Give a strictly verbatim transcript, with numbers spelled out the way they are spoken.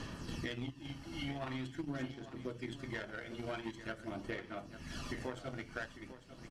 And you, you, you want to use two wrenches to put these together, and you want to use Teflon tape. Now, before somebody corrects you,